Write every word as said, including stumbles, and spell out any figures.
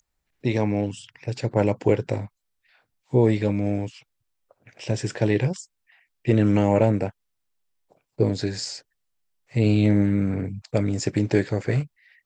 digamos, la chapa de la puerta o digamos las escaleras tienen una baranda. Entonces, em, también se pintó de café